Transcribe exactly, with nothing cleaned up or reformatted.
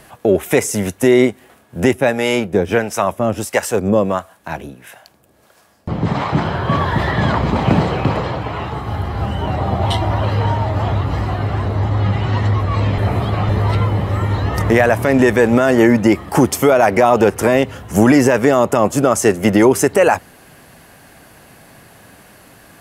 aux festivités des familles de jeunes enfants jusqu'à ce moment arrive. Et à la fin de l'événement, il y a eu des coups de feu à la gare de train. Vous les avez entendus dans cette vidéo. C'était la